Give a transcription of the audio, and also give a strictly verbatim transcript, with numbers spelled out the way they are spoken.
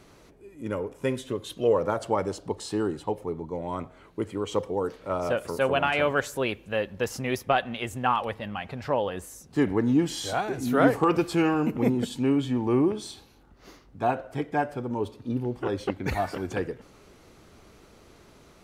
you know, things to explore. That's why this book series hopefully will go on with your support. Uh, so for, so for when I time. oversleep, the, the snooze button is not within my control. Is Dude, when you, yeah, that's you've right. heard the term, when you snooze, you lose. That, take that to the most evil place you can possibly take it.